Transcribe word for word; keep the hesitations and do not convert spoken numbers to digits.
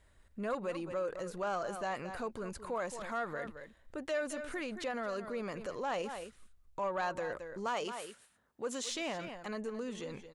Nobody wrote as well as that in Copeland's chorus at Harvard, but there was a pretty general agreement that life, or rather life, was a sham and a delusion,